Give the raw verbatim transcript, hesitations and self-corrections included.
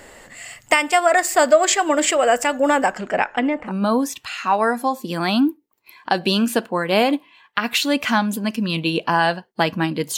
त्यांच्यावर सदोष मनुष्यवधाचा गुन्हा दाखल करा. अन्यथा most powerful feeling of being supported actually comes in the community of like-minded